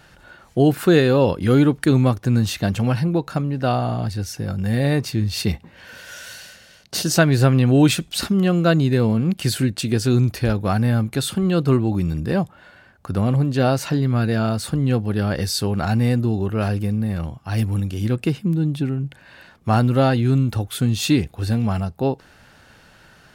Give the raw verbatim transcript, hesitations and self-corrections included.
오프예요. 여유롭게 음악 듣는 시간 정말 행복합니다 하셨어요. 네, 지은씨. 칠삼이삼 님, 오십삼 년간 일해온 기술직에서 은퇴하고 아내와 함께 손녀 돌보고 있는데요. 그동안 혼자 살림하랴 손녀 보랴 애써온 아내의 노고를 알겠네요. 아이 보는 게 이렇게 힘든 줄은. 마누라 윤덕순 씨 고생 많았고